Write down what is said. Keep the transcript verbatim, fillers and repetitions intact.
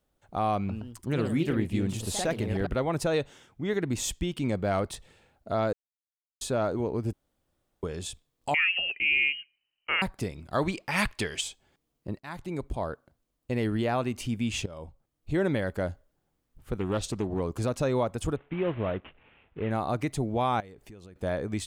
Um, I'm going to read a review in just a second here, but I want to tell you, we are going to be speaking about uh, uh, well, the quiz. Acting. Are we actors? And acting a part in a reality T V show here in America for the rest of the world. Because I'll tell you what, that's what it feels like. And I'll get to why it feels like that, at least